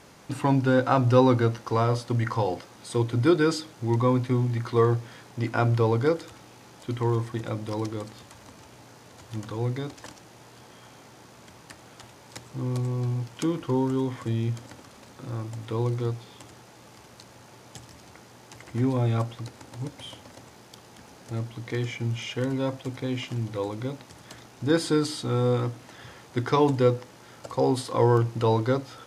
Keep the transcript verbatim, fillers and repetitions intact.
from the app delegate class to be called. So to do this, we're going to declare the app delegate, tutorial free app delegate, delegate, uh, tutorial free app delegate, U I app, whoops, application, shared application, delegate. This is uh, the code that calls our delegate